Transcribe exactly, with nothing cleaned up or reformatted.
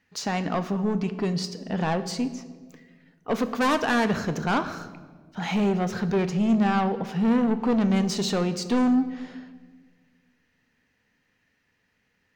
zijn over hoe die kunst eruit ziet. Over kwaadaardig gedrag. Van hé, hey, wat gebeurt hier nou? Of hoe kunnen mensen zoiets doen?